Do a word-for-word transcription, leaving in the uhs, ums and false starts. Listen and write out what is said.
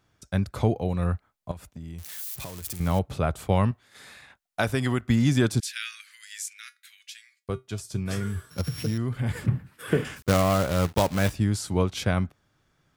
and co-owner of the Powerlifting Now platform. I think it would be easier to tell who he's not coaching, but just to name a few. There are uh, Bob Matthews, world champ